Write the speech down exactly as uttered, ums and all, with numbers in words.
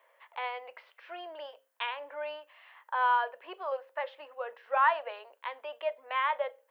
and extremely angry. Uh, the people especially who are driving, and they get mad at